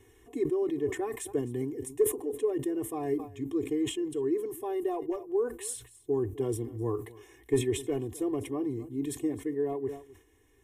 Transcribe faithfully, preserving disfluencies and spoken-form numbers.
The ability to track spending, it's difficult to identify duplications or even find out what works or doesn't work because you're spending so much money, you just can't figure out what